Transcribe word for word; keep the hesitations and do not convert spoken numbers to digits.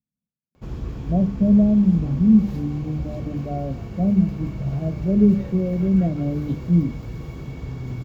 مثلا در این عنوان داستان به تحول شعر نمایشی